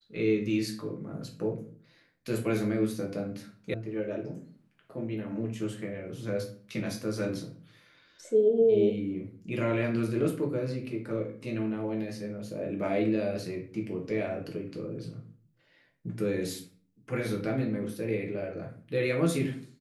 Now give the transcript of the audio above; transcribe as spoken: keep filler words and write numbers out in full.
eh, disco, más pop. Entonces por eso me gusta tanto. Y el anterior álbum combina muchos géneros, o sea, es- tiene hasta salsa. Sí, Y, y Rauw Alejandro es de los pocos así que ca- tiene una buena escena, o sea, él baila, hace tipo teatro y todo eso. Entonces, por eso también me gustaría ir, la verdad. Deberíamos ir.